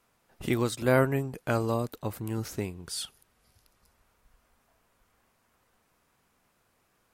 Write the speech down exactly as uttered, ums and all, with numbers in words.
He was learning a lot of new things.